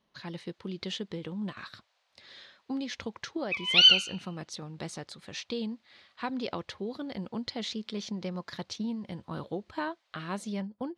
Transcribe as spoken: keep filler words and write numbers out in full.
Zentrale für politische Bildung nach. Um die Struktur dieser Desinformation besser zu verstehen, haben die Autoren in unterschiedlichen Demokratien in Europa, Asien und